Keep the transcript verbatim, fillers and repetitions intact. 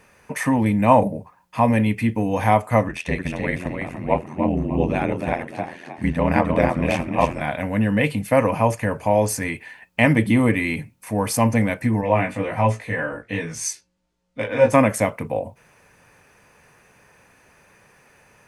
truly know how many people will have coverage taken away from them. What pool will that affect? We don't have a definition of that. And when you're making federal healthcare policy, ambiguity for something that people rely on for their healthcare is that's unacceptable.